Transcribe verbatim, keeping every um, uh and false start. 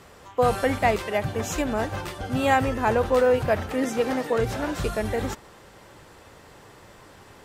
purple টাইপের একটা shimmer নিয়ে আমি ভালো করে ওই কাট ক্রিজ যেখানে করেছিলাম সেখানটাতে